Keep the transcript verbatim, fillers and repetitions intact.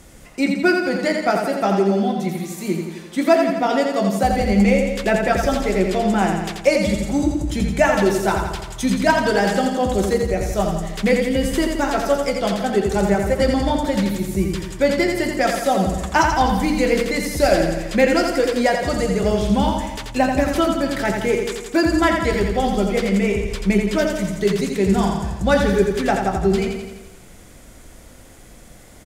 Il peut peut-être passer par des moments difficiles. Tu vas lui parler comme ça, bien-aimé, la personne te répond mal. Et du coup, tu gardes ça. Tu gardes la dent contre cette personne. Mais tu ne sais pas, la personne est en train de traverser des moments très difficiles. Peut-être cette personne a envie de rester seule. Mais lorsqu'il y a trop de dérangements, la personne peut craquer, peut mal te répondre, bien-aimé. Mais toi, tu te dis que non, moi je ne veux plus la pardonner.